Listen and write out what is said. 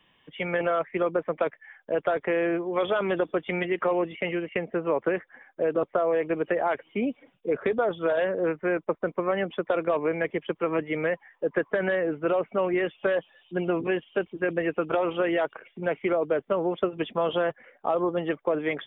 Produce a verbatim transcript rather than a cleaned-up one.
Płacimy na chwilę obecną, tak, tak uważamy, dopłacimy około dziesięć tysięcy złotych do całej jak gdyby tej akcji, chyba że w postępowaniu przetargowym, jakie przeprowadzimy, te ceny wzrosną jeszcze, będą wyższe, czy będzie to droższe jak na chwilę obecną, wówczas być może albo będzie wkład większy